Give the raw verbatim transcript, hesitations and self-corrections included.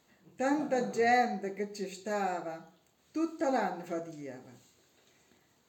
tanta gente che ci stava, tutta l'anno fatica.